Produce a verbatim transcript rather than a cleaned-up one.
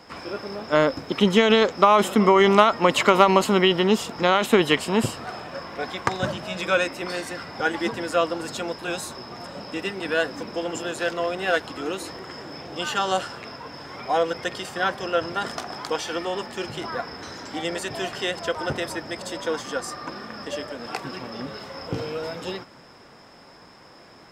Ee, ikinci yarı daha üstün bir oyunla maçı kazanmasını bildiniz. Neler söyleyeceksiniz? Rakip Muğla'daki ikinci galibiyetimizi, galibiyetimizi aldığımız için mutluyuz. Dediğim gibi futbolumuzun üzerine oynayarak gidiyoruz. İnşallah Aralık'taki final turlarında başarılı olup Türkiye, ilimizi Türkiye çapında temsil etmek için çalışacağız. Teşekkür ederim.